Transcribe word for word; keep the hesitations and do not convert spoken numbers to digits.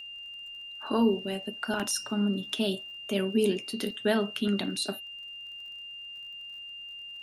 Ho, where the gods communicate their will to the twelve kingdoms of